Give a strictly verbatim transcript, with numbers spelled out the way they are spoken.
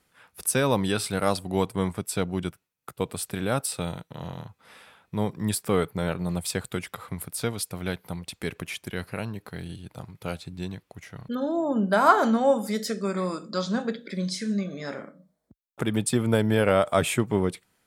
В целом, если раз в год в эм эф це будет кто-то стреляться, э, ну, не стоит, наверное, на всех точках эм эф це выставлять там теперь по четыре охранника и там тратить денег кучу. Ну, да, но я тебе говорю, должны быть превентивные меры. Примитивная мера ощупывать